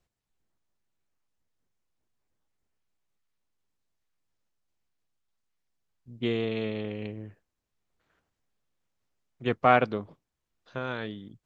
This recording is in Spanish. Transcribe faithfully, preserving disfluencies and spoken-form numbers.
Gue- Guepardo. Ay.